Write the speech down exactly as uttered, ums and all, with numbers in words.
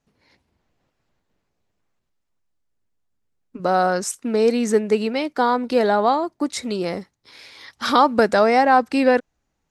बस मेरी जिंदगी में काम के अलावा कुछ नहीं है। आप बताओ यार, आपकी वर्क